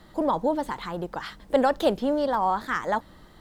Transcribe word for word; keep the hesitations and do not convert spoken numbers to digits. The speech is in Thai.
คุณหมอพูดภาษาไทยดีกว่าเป็นรถเข็นที่มีล้อค่ะแล้ว